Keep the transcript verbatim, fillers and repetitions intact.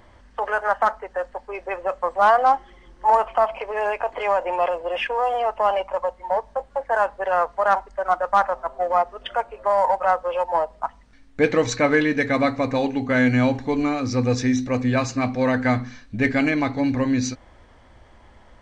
С оглед на фактите со кои бев запознаена, мојот став ќе биде дека треба да има разрешување, од тоа не треба да има отстапка, се разбира во рамките на дебатата по оваа точка ќе го образложам мојот став. Петровска вели дека ваквата одлука е неопходна за да се испрати јасна порака дека нема компромис